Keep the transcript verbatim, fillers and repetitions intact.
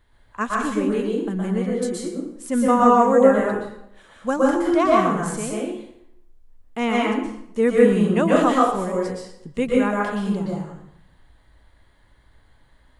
After waiting a minute or two, Simba roared out, "Welcome down, I say!" And, there being no help for it, the big rat came down.